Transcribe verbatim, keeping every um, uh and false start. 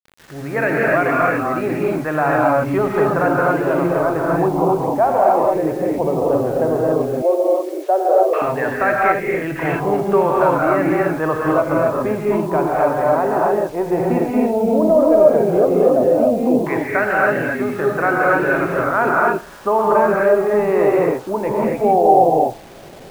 pudiera llevar el banderín de la División Central de la Liga Nacional está muy complicado. El equipo de los cerveceros de ataque, el conjunto también de los Piratas del Espíritu, Cardenales, es decir, ninguna organización de las cinco que están en la División Central de la Liga Nacional son realmente un equipo